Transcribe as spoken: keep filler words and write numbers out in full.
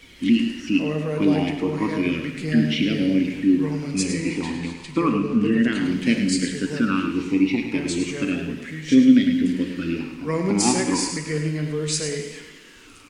lì sì, quella, qualcosa che non ci lavori più non hai bisogno. Però generando in termini prestazionali questa ricerca dell'estremo secondo me è anche un po' sbagliata. Tra l'altro